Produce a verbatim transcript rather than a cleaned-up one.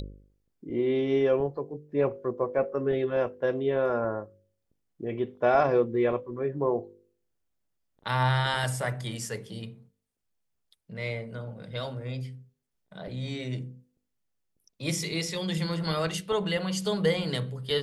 E eu não tô com tempo para tocar também, né? Até minha, minha guitarra eu dei ela pro meu irmão. Ah, saquei isso aqui, né? Não, realmente. Aí, esse, esse é um dos meus maiores problemas também, né? Porque